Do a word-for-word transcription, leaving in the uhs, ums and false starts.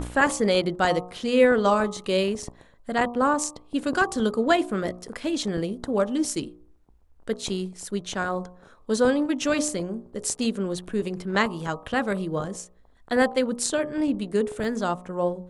fascinated by the clear, large gaze that at last he forgot to look away from it occasionally toward Lucy. But she, sweet child, was only rejoicing that Stephen was proving to Maggie how clever he was, and that they would certainly be good friends after all,